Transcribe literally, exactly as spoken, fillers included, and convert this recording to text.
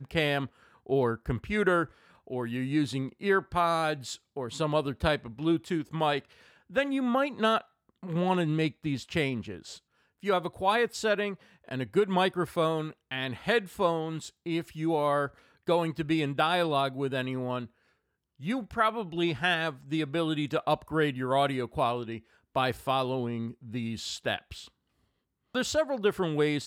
webcam or computer, or you're using earpods or some other type of Bluetooth mic, then you might not want to make these changes. If you have a quiet setting and a good microphone and headphones, if you are going to be in dialogue with anyone, you probably have the ability to upgrade your audio quality by following these steps. There's several different ways